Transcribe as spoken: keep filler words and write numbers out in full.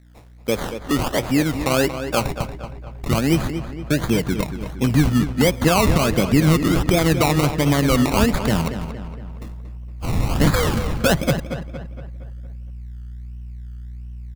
Das ist auf jeden Fall das noch nicht passiert ist. Und diesen Elektroschalter, den hätte ich gerne damals bei meiner Nummer eins gehabt.